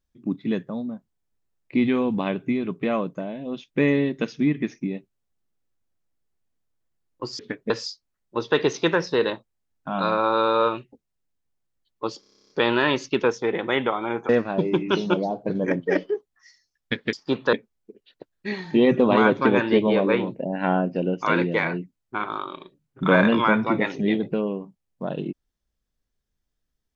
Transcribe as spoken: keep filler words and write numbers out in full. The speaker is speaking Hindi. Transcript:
पूछ ही लेता हूँ मैं कि जो भारतीय रुपया होता है उस पे तस्वीर किसकी है? उस किस उस पे किसकी तस्वीर है? हाँ। अ, उस पे ना इसकी तस्वीर है भाई, डोनाल्ड अरे भाई तुम मजाक करने लग गए। ट्रम्प की त- ये तो भाई बच्चे महात्मा बच्चे गांधी को की है मालूम भाई। होता है। हाँ चलो और सही है क्या? भाई। हाँ, अ, डोनाल्ड ट्रंप महात्मा की गांधी की है तस्वीर भाई। तो भाई